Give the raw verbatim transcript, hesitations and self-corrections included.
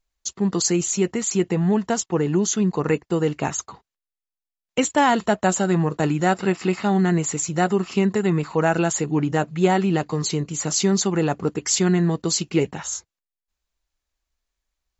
punto seiscientos setenta y siete multas por el uso incorrecto del casco. Esta alta tasa de mortalidad refleja una necesidad urgente de mejorar la seguridad vial y la concientización sobre la protección en motocicletas.